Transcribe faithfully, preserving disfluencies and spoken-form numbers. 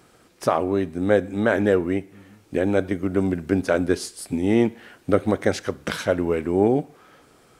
تعويض معنوي، لان غادي يقول لهم البنت عندها ست سنين دونك ما كانش كتدخل والو،